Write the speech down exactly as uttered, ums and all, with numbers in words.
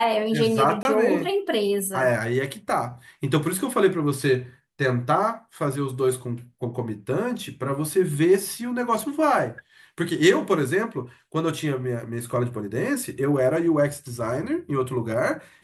É o engenheiro de outra Exatamente. Ah, empresa. é, aí é que tá. Então, por isso que eu falei para você tentar fazer os dois con- concomitante para você ver se o negócio vai. Porque eu, por exemplo, quando eu tinha minha, minha escola de pole dance, eu era U X designer em outro lugar